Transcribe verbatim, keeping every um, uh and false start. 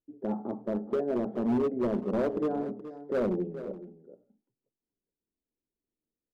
appartiene alla famiglia Grotrian Sterling.